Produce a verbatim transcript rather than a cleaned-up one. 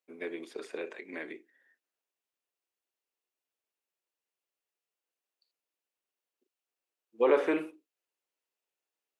أجنبي، مسلسلات أجنبي. ولا فيلم؟